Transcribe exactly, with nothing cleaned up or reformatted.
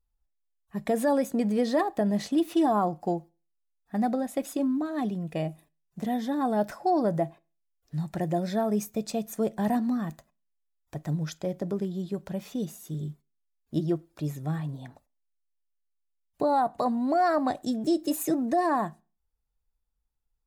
Оказалось, медвежата нашли фиалку. Она была совсем маленькая, дрожала от холода, но продолжала источать свой аромат, потому что это было ее профессией, ее призванием. «Папа, мама, идите сюда!»